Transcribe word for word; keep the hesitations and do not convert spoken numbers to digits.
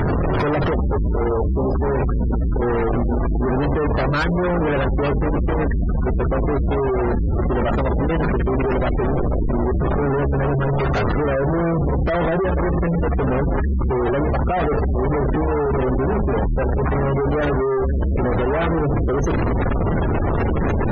con la que el tamaño de la cantidad de gente importante es que le baja más bien, que le baja bien, y eso debe tener una importancia. Hemos estado varias veces en este mes, el año pasado, hemos sido rendidos, hasta la mayoría de los veganos,